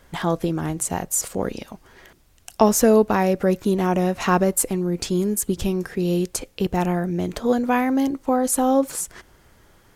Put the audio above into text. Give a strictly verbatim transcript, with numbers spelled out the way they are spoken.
healthy mindsets for you. Also, by breaking out of habits and routines, we can create a better mental environment for ourselves.